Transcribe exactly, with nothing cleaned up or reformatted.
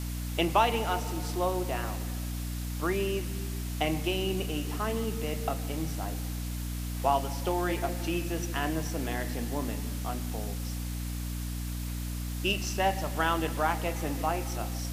inviting us to slow down, breathe, and gain a tiny bit of insight while the story of Jesus and the Samaritan woman unfolds. Each set of rounded brackets invites us